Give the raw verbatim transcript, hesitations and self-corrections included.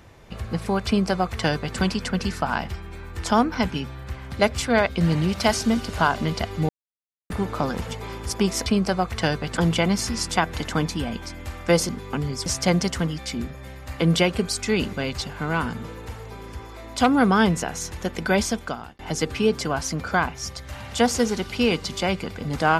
the fourteenth of October twenty twenty-five, Tom Habib, lecturer in the New Testament department at Morgan College, speaks the fourteenth of October on Genesis chapter twenty-eight, verses on his ten to twenty-two, in Jacob's dream way to Haran. Tom reminds us that the grace of God has appeared to us in Christ, just as it appeared to Jacob in the dark